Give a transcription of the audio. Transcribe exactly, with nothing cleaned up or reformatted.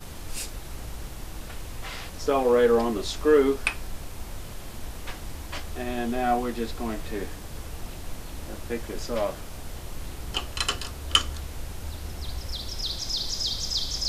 accelerator on the screw, and now we're just going to pick this off.